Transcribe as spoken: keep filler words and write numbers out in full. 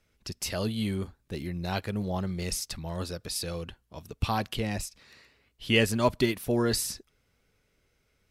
to tell you that you're not going to want to miss tomorrow's episode of the podcast. He has an update for us.